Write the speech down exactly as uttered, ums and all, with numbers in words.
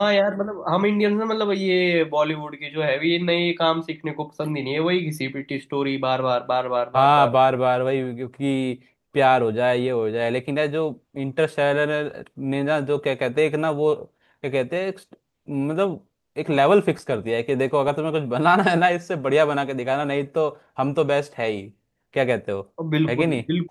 हाँ यार, मतलब हम इंडियंस ना, मतलब ये बॉलीवुड के जो है ये नए काम सीखने को पसंद ही नहीं है, वही घिसी पिटी स्टोरी बार बार बार बार बार हाँ बार। बार बार वही, क्योंकि प्यार हो जाए, ये हो जाए। लेकिन यार जो इंटरस्टेलर ने ना, जो क्या कहते हैं, एक ना वो क्या कहते हैं, एक, मतलब एक लेवल फिक्स कर दिया है कि देखो, अगर तुम्हें कुछ बनाना है ना, इससे बढ़िया बना के दिखाना, नहीं तो हम तो बेस्ट है ही। क्या कहते हो? और है कि बिल्कुल नहीं? बिल्कुल